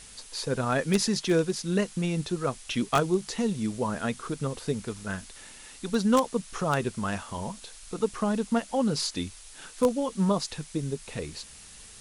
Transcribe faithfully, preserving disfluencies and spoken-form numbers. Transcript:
said I. "Missus Jervis, let me interrupt you. I will tell you why I could not think of that. It was not the pride of my heart, but the pride of my honesty. For what must have been the case?